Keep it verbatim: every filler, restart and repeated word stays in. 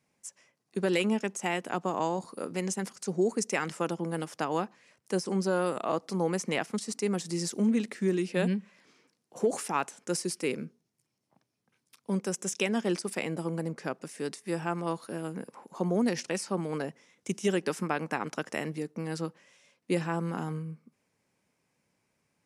über längere Zeit, aber auch, wenn es einfach zu hoch ist, die Anforderungen auf Dauer, dass unser autonomes Nervensystem, also dieses unwillkürliche, mhm. hochfahrt, das System. Und dass das generell zu Veränderungen im Körper führt. Wir haben auch äh, Hormone, Stresshormone, die direkt auf den Magen-Darm-Trakt einwirken. Also wir haben ähm,